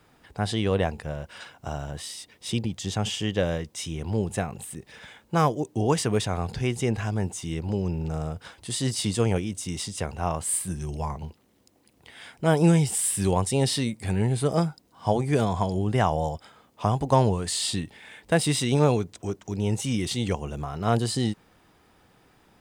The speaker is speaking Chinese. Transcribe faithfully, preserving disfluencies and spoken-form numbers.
那是有两个呃心理咨商师的节目这样子。那我我为什么想要推荐他们节目呢？就是其中有一集是讲到死亡。那因为死亡这件事，可能就说嗯，好远哦，好无聊哦，好像不关我的事。但其实因为我我我年纪也是有了嘛，那就是